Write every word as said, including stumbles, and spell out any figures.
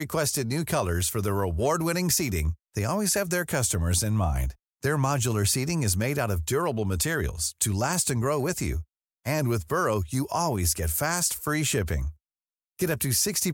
requested new colors for their award-winning seating, they always have their customers in mind. Their modular seating is made out of durable materials to last and grow with you. And with Burrow, you always get fast, free shipping. Get up to sixty